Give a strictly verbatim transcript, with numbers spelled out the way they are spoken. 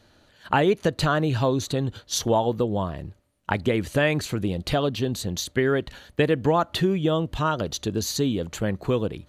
I ate the tiny host and swallowed the wine. I gave thanks for the intelligence and spirit that had brought two young pilots to the sea of tranquility.